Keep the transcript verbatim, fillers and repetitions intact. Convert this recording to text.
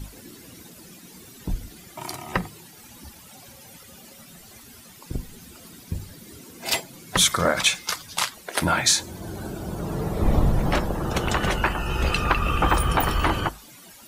Scratch. Nice.